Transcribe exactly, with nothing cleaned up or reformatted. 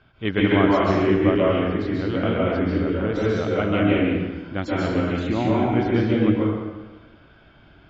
événements institués par la professionnelle à la presse à Niamey. Dans cette édition, le président